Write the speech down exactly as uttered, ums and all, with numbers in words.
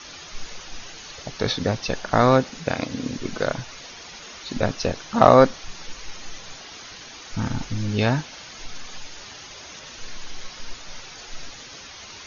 atau sudah check out, dan ini juga sudah check out. Nah, ini dia.